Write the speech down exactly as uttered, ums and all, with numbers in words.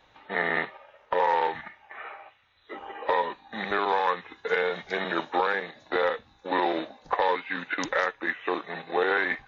mm, um, uh, neurons in, in your brain that will cause you to act a certain way